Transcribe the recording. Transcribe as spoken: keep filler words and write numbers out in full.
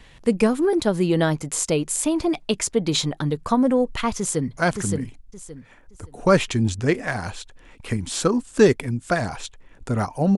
The government of the United States sent an expedition under Commodore Patterson. After me, the questions they asked came so thick and fast that I almost